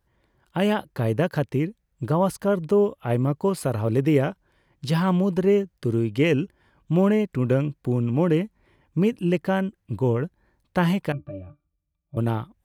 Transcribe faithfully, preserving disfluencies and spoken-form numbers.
ᱟᱭᱟᱜ ᱠᱟᱭᱫᱟ ᱠᱷᱟᱹᱛᱤᱨ ᱜᱟᱣᱟᱥᱠᱟᱨ ᱫᱚ ᱟᱭᱢᱟ ᱠᱚ ᱥᱟᱨᱦᱟᱣ ᱞᱮᱫᱮᱭᱟ, ᱡᱟᱦᱟᱸ ᱢᱩᱫᱽᱨᱮ ᱛᱩᱨᱩᱭᱜᱮᱞ ᱢᱚᱲᱮ ᱴᱩᱰᱟᱹᱜ ᱯᱩᱱ ᱢᱚᱲᱮ ᱢᱤᱛ ᱞᱮᱠᱟᱱ ᱜᱚᱲ ᱛᱟᱦᱮᱸ ᱠᱟᱱ ᱛᱟᱭᱟ ᱾ ᱚᱱᱟ